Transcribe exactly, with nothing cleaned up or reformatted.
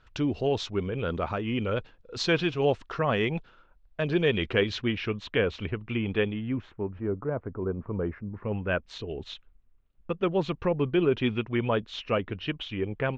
two horsewomen and a hyena, set it off crying, and in any case we should scarcely have gleaned any useful geographical information from that source. But there was a probability that we might strike a Gypsy encampment.